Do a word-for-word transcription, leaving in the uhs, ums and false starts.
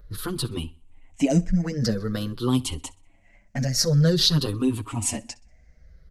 in front of me. The open window remained lighted, and I saw no shadow move across it.